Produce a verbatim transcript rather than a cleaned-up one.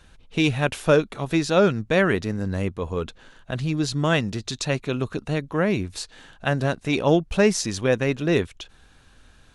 He had folk of his own buried in the neighbourhood, and he was minded to take a look at their graves, and at the old places where they'd lived.